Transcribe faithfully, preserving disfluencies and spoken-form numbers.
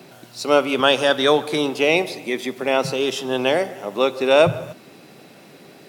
Some of you might have the old King James. It gives you pronunciation in there. I've looked it up.